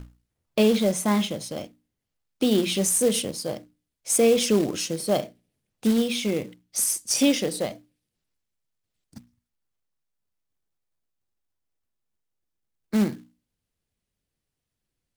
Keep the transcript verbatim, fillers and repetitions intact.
A 是三十岁 ，B 是四十岁 ，C 是五十岁 ，D 是七十岁。嗯。